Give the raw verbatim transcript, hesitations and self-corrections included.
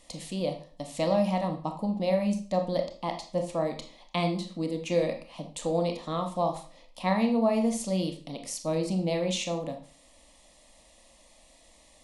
To fear, the fellow had unbuckled Mary's doublet at the throat, and, with a jerk, had torn it half off, carrying away the sleeve and exposing Mary's shoulder.